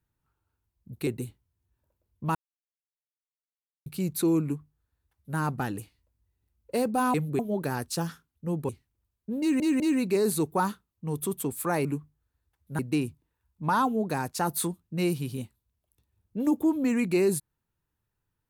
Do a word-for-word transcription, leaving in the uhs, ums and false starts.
gịdị ma nke itoolu n'abalị ebe ahụ mgbe anwụ ga-acha n'ụbọchị mmiri mmiri ga-ezokwa n'ụtụtụ Fraịde na Fraịde ma anwụ ga-achatụ n'ehihie nnukwu mmiri ga-ezo